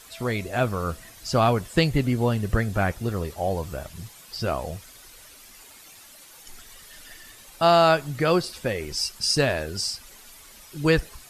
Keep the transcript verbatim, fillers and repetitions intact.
raid ever. So I would think they'd be willing to bring back literally all of them. So, uh, Ghostface says, with